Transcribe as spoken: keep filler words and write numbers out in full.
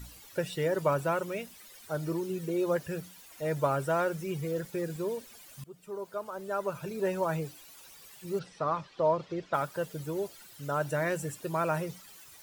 त शेयर बाज़ार में अंदरूनी ॾे वठि ऐं बाज़ार जी हेरफेर जो बुछड़ो कमु अञा बि हली रहियो आहे। इहो साफ़ तौर ते ताक़त जो नाजाइज़ इस्तेमालु आहे।